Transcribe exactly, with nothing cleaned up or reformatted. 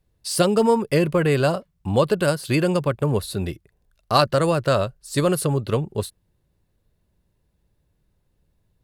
సంగమం ఏర్పడేలా మొదట శ్రీరంగపట్నం వస్తుంది, ఆ తర్వాత శివనసముద్రం వస్తుంది.